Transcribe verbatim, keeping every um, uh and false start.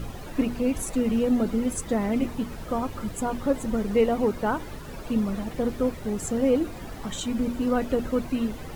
Cricket स्टेडियममधील stand इतका खचाखच भरलेला होता की मला तर तो कोसळेल अशी भीती वाटत होती.